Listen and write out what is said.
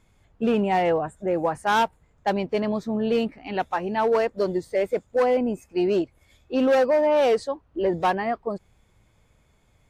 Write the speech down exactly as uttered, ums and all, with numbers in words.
línea de, de WhatsApp, también tenemos un link en la página web donde ustedes se pueden inscribir y luego de eso les van a